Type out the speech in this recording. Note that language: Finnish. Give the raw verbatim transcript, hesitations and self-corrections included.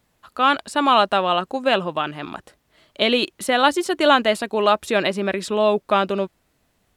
samalla tavalla kuin velhovanhemmat. Eli sellaisissa tilanteissa, kun lapsi on esimerkiksi loukkaantunut